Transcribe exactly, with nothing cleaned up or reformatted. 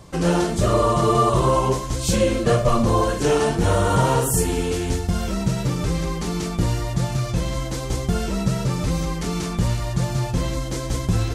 Na njoo shinda pamoja nasi.